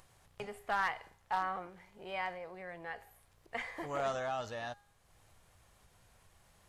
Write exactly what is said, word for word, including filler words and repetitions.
I just thought, um, yeah, they, we were nuts. Where other I was at.